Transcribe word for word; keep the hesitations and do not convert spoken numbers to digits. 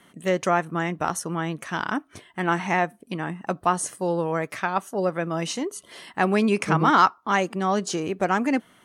the driver of my own bus or my own car, and I have, you know, a bus full or a car full of emotions. And when you come mm-hmm. up, I acknowledge you, but I'm going to